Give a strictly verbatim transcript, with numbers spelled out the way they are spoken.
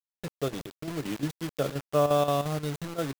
스물일을 수 있지 않을까 하는 생각이